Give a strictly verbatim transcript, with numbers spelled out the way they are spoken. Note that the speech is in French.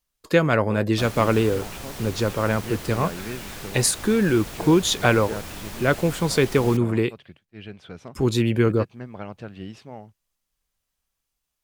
Terme, alors on a déjà parlé, heu, on a déjà parlé un peu de terrain. Est-ce que le coach alors la confiance a été renouvelée pour Jimmy Burger. peut-être même ralentir le vieillissement, hein.